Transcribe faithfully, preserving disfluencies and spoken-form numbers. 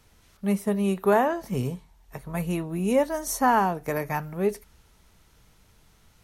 Wnaethon ni gweld hi, ac mae hi wir yn sâl gydag annwyd